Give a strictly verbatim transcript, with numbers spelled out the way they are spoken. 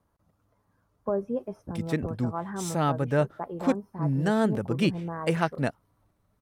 ꯀꯤꯆꯟ ꯑꯗꯨ ꯁꯥꯕꯗ ꯈꯨꯠ ꯅꯥꯟꯗꯕꯒꯤ ꯑꯩꯍꯥꯛꯅ